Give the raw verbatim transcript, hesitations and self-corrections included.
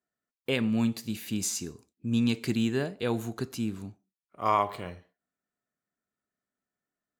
É muito difícil. Minha querida é o vocativo. Ah, ok.